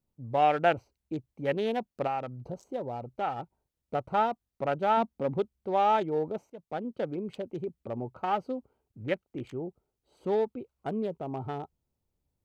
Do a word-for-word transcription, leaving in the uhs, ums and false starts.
borders इत्यनेन प्रारब्धस्य वार्ता तथा प्रजाप्रभुत्वायोगस्य पञ्चविंशतिः प्रमुखासु व्यक्तिषु सोऽपि अन्यतमः